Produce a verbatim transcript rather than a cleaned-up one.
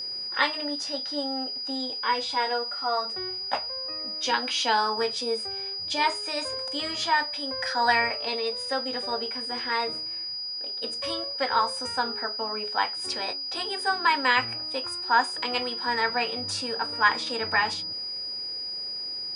I'm going to be taking the eyeshadow called Junk Show, which is just this fuchsia pink color, and it's so beautiful because it has, like, it's pink but also some purple reflex to it. Taking some of my MAC Fix Plus, I'm going to be putting that right into a flat shader brush.